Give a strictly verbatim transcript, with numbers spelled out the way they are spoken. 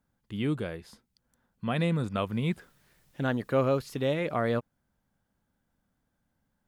to you guys. My name is Navneet. And I'm your co-host today, Ariel.